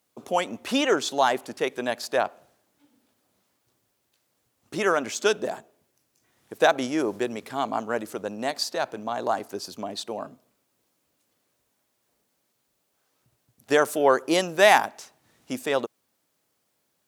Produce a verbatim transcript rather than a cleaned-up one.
the point in Peter's life to take the next step. Peter understood that. If that be you, bid me come. I'm ready for the next step in my life. This is my storm. Therefore, in that, he failed to